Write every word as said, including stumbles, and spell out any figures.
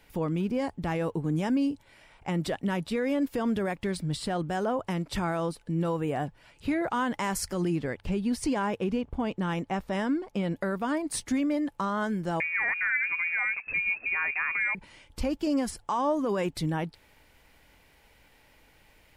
four Media, Dayo Ugunyemi, and Nigerian film directors Michelle Bello and Charles Novia. Here on Ask a Leader at K U C I eighty-eight point nine F M in Irvine, streaming on the... taking us all the way to Nigeria.